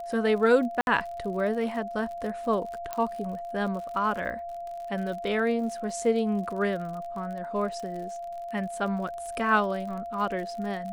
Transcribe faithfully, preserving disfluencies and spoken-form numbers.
So they rode back to where they had left their folk talking with them of Otter, and the Barians were sitting grim upon their horses, and somewhat scowling on Otter's men.